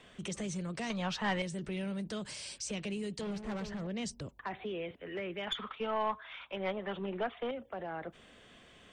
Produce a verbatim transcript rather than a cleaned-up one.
y que estáis en Ocaña, o sea, desde el primer momento se ha querido y todo está basado en esto. Así es, la idea surgió en el año dos mil doce para